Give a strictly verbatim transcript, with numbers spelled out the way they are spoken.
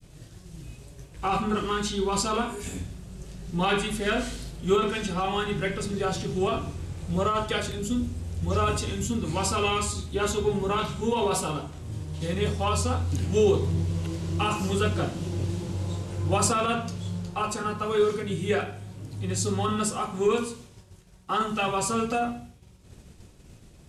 आत्मरमान वसला माजी फेल योरकन हावान ब्रैकेटस में हुआ मुराद क्या अमसुन मुराद अमसुंद वसलास या सो गो मुराद हुआ वसला यानी हौसा वोत आख मुजक्कर वसलत आचना तव योरकन हिया इन सो मोन्नस आख वोत अंता वसलता